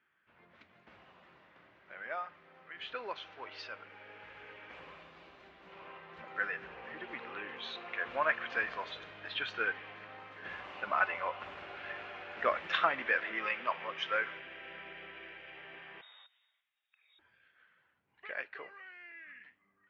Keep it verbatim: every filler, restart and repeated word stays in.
There we are. We've still lost forty-seven. Brilliant. Who did we lose? Okay, one Equites lost. It's just the them adding up. We got a tiny bit of healing, not much though. Okay, cool.